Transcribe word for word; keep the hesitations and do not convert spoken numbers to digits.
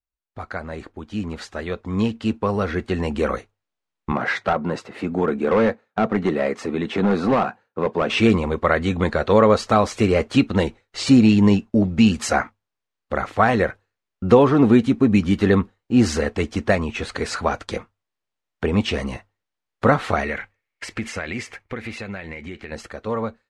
пока на их пути не встает некий положительный герой. Масштабность фигуры героя определяется величиной зла, воплощением и парадигмой которого стал стереотипный серийный убийца. Профайлер должен выйти победителем из этой титанической схватки. Примечание. Профайлер — специалист, профессиональная деятельность которого